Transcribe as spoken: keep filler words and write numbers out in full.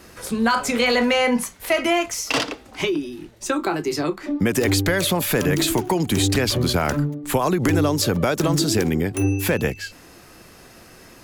Natuurelement. FedEx. Hey, zo kan het dus ook. Met de experts van FedEx voorkomt u stress op de zaak. Voor al uw binnenlandse en buitenlandse zendingen, FedEx.